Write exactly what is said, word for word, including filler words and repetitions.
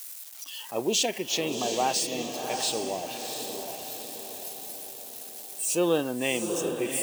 I wish I could change my last name to X or Y. Fill in a name with a big